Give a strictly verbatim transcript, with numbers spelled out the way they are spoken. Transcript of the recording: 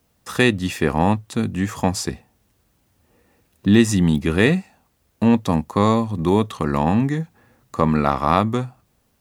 très différente du français. Les immigrés ont encore d'autres langues, comme l'arabe